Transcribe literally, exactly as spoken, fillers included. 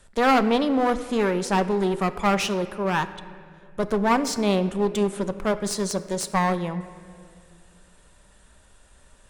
There are many more theories I believe are partially correct, but the ones named will do for the purposes of this volume.